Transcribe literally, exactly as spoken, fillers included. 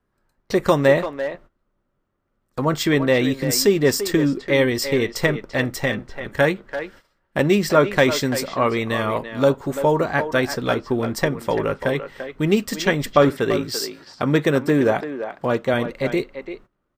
Click on there. Click on there. And once you're in there, you can see there's two areas here, temp and temp, okay? And these locations are in our local folder, app data local and temp folder, okay? We need to change both of these, and we're going to do that by going edit,